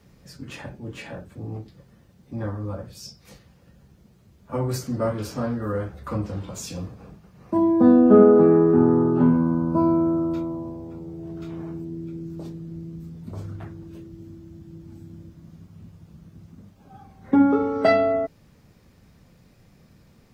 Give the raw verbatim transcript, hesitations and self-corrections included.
which, which happen in our lives. Augustin Barrios Mangere, Contemplación.